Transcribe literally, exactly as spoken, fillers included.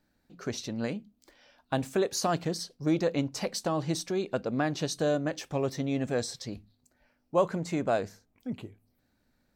Christianly, and Philip Sykes, reader in textile history at the Manchester Metropolitan University. Welcome to you both. Thank you.